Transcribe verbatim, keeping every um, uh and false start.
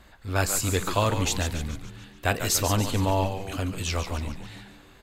و سیب کار میشنویم در اصفهانی که ما میخوایم اجرا کنیم.